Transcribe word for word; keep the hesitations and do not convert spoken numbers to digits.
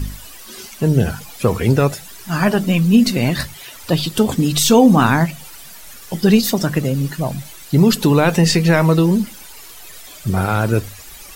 En uh, zo ging dat. Maar dat neemt niet weg dat je toch niet zomaar op de Rietveld Academie kwam. Je moest toelatingsexamen doen. Maar dat